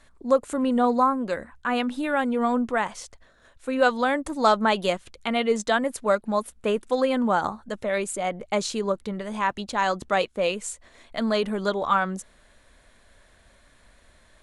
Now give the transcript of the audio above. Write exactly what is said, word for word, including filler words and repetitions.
Look for me no longer. I am here on your own breast. For you have learned to love my gift, and it has done its work most faithfully and well," the fairy said as she looked into the happy child's bright face and laid her little arms